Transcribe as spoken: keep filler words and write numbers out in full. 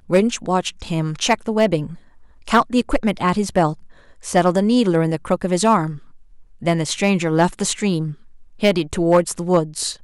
Wrench watched him check the webbing, count the equipment at his belt, settle the needler in the crook of his arm. Then the stranger left the stream, headed towards the woods.